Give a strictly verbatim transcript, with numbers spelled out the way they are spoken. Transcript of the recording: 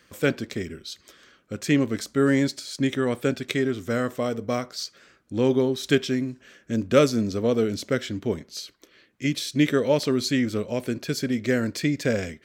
Authenticators. A team of experienced sneaker authenticators verify the box, logo, stitching, and dozens of other inspection points. Each sneaker also receives an authenticity guarantee tag